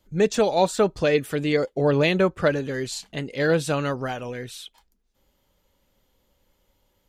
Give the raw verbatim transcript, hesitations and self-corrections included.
Mitchell also played for the Orlando Predators and Arizona Rattlers.